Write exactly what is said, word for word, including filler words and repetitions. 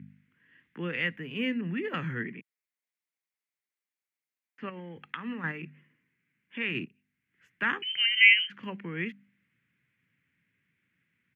But at the end, we are hurting. So I'm like, hey, stop corporation.